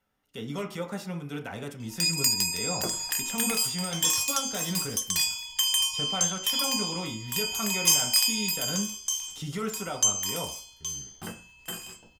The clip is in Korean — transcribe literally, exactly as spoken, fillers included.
이걸 기억하시는 분들은 나이가 좀 있으신 분들인데요. 천구백구십 년대 초반까지는 그랬습니다. 재판에서 최종적으로 유죄 판결이 난 피의자는 기결수라고 하고요.